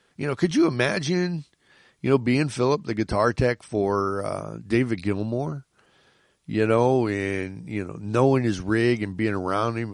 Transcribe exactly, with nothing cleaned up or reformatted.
You know, could you imagine, you know, being Philip, the guitar tech for uh, David Gilmour, you know, and, you know, knowing his rig and being around him?